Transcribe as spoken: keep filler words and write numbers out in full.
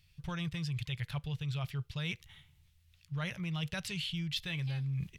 reporting things and can take a couple of things off your plate, right? I mean, like, that's a huge thing. And yeah. then